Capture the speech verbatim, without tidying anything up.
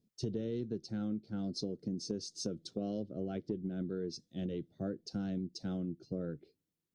Today, the town council consists of twelve elected members and a part-time town clerk.